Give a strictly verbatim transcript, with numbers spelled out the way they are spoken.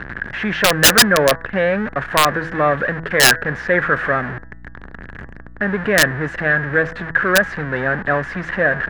she shall never know a pang a father's love and care can save her from. And again his hand rested caressingly on Elsie's head.